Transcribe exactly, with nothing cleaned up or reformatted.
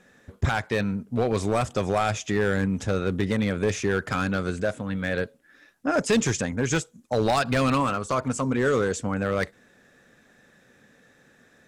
packed in what was left of last year into the beginning of this year kind of has definitely made it. No, it's interesting. There's just a lot going on. I was talking to somebody earlier this morning. They were like,